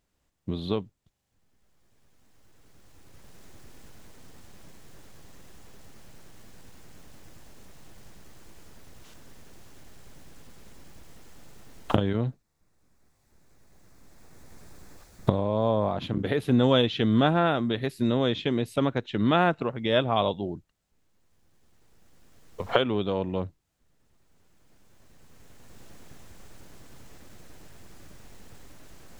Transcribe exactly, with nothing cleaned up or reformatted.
بالظبط. ايوه. اه، عشان بحيث ان هو يشمها، بحيث ان هو يشم السمكة تشمها تروح جايه لها على طول. طب حلو ده والله.